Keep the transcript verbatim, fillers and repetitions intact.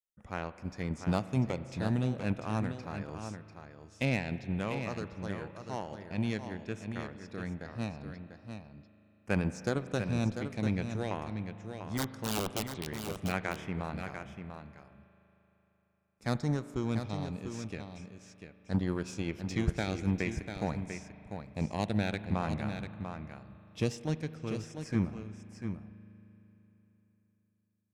pile contains nothing but terminal and honor tiles, and no other player called any of your discards during the hand, then instead of the hand becoming a draw, you claim victory with Nagashi Mango. Counting of Fu and Han is skipped, and you receive two thousand basic points, an automatic Mangan, just like a closed sumo.